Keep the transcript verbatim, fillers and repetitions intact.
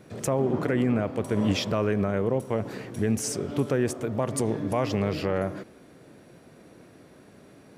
Całą Ukrainę, a potem iść dalej na Europę, więc tutaj jest bardzo ważne, że